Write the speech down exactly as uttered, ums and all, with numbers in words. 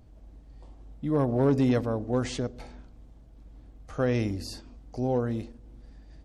You are worthy of our worship, praise, glory,